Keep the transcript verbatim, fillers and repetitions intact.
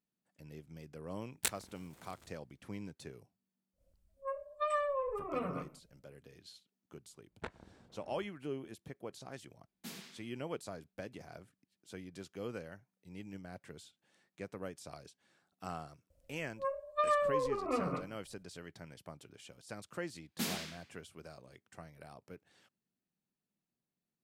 and they've made their own custom cocktail between the two for better nights and better days, good sleep. So all you do is pick what size you want. So you know what size bed you have. So you just go there. You need a new mattress. Get the right size. Um, and as crazy as it sounds, I know I've said this every time they sponsor this show. It sounds crazy to buy a mattress without like trying it out. But